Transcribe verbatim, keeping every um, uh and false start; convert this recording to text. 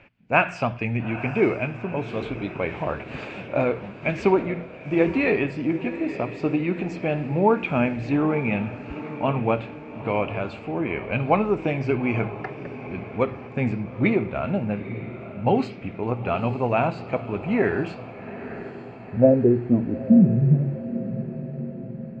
That's something that you can do, and for most of us would be quite hard. Uh, and so what you, the idea is that you give this up so that you can spend more time zeroing in on what God has for you. And one of the things that we have, what things that we have done, and that most people have done over the last couple of years, mandates not